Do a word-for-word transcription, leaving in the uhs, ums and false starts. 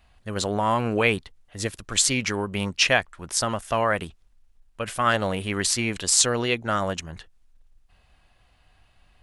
There was a long wait, as if the procedure were being checked with some authority, but finally he received a surly acknowledgement.